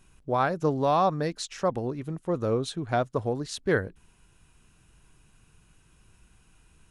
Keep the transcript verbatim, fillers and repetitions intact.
Why the law makes trouble even for those who have the Holy Spirit.